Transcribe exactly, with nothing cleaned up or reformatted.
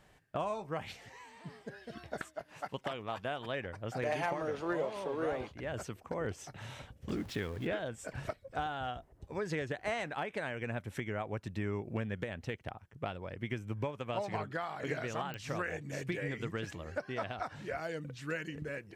Oh, right. Yes. We'll talk about that later. I was like, that hammer is real, oh, for real. Right. Yes, of course. Blue Chew, yes. Uh, what was I going to say? And Ike and I are going to have to figure out what to do when they ban TikTok, by the way, because the both of us oh are going yes, to be a lot I'm of trouble. Speaking day. of the Rizzler. Yeah. Yeah, I am dreading that day.